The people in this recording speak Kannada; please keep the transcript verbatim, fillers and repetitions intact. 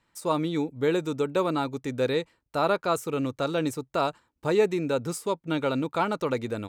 ಸ್ವಾಮಿಯು ಬೆಳೆದು ದೊಡ್ಡವನಾಗುತ್ತಿದ್ದರೆ ತಾರಕಾಸುರನು ತಲ್ಲಣಿಸುತ್ತಾ ಭಯದಿಂದ ದುಃಸ್ವಪ್ನಗಳನ್ನು ಕಾಣತೊಡಗಿದನು.